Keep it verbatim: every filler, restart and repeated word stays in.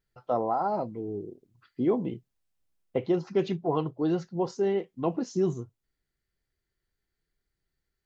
tá lá no filme é que ele fica te empurrando coisas que você não precisa.